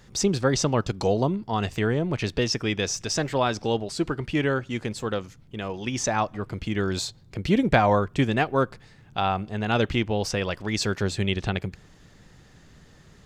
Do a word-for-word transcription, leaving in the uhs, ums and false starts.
Seems very similar to Golem on Ethereum, which is basically this decentralized global supercomputer. You can sort of, you know, lease out your computer's computing power to the network, um, and then other people, say like researchers who need a ton of computers,